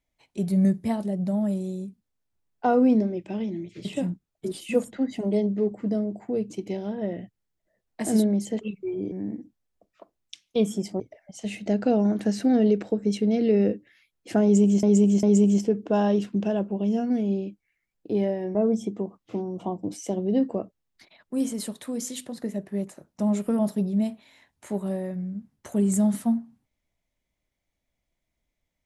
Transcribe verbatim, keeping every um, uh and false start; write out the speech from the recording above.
et de me perdre là-dedans et, Ah oui, non, mais pareil, non, mais c'est et sûr. tu, et Et tu dis, surtout si on gagne beaucoup d'un coup, et cetera euh, ah, Ah c'est non, sûr. mais ça, je suis... Et s'ils sont... mais ça, je suis d'accord, hein. De toute façon, euh, les professionnels, euh, enfin, ils existent, ils existent, ils existent pas, ils sont pas là pour rien. Et, et euh, bah oui, c'est pour qu'on enfin, qu'on se serve d'eux, quoi. Oui, c'est surtout aussi, je pense que ça peut être dangereux, entre guillemets, pour, euh, pour les enfants.